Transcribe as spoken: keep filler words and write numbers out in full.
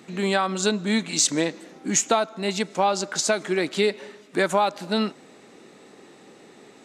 Dünyamızın büyük ismi Üstad Necip Fazıl Kısakürek'i vefatının